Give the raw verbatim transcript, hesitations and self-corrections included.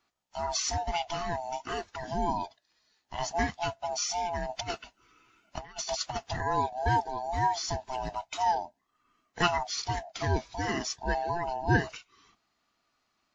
There's somebody down in the afternoon that has not yet been seen on deck, and we suspect that our old mogul knows something of it too. I expect to a flask one morning yet.